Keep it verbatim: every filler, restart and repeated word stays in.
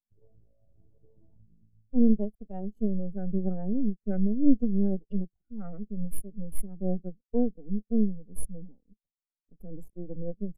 An investigation is underway after a man died in a park in the Sydney suburb of Auburn earlier this morning. It's understood a military